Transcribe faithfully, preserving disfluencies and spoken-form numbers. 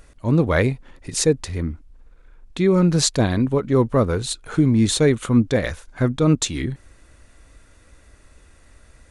On the way it said to him, "Do you understand what your brothers, whom you saved from death, have done to you?"